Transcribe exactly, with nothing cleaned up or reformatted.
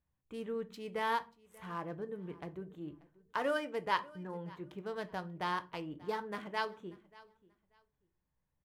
ꯇꯤꯔꯨꯆꯤꯗ ꯁꯥꯔꯕ ꯅꯨꯃꯤꯠ ꯑꯗꯨꯒꯤ ꯑꯔꯣꯏꯕꯗ ꯅꯣꯡ ꯆꯨꯈꯤꯕ ꯃꯇꯝꯗ ꯑꯩ ꯌꯥꯝꯅ ꯍꯔꯥꯎꯈꯤ꯫